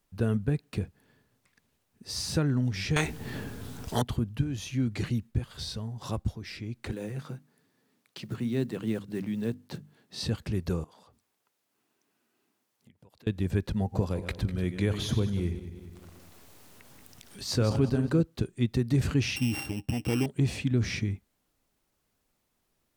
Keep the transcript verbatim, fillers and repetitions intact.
d'un bec s'allongeait entre deux yeux gris perçants, rapprochés, clairs, qui brillaient derrière des lunettes cerclées d'or. Il portait des vêtements corrects, mais guère soignés. Sa redingote était défraîchie, son pantalon effiloché.